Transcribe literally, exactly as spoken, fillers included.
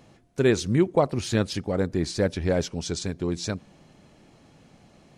três mil quatrocentos e quarenta e sete reais e sessenta e oito centavos.